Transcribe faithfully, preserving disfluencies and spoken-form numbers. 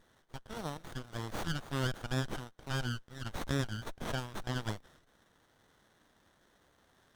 The column in the Certified Financial Planner Board of Standards shows nearly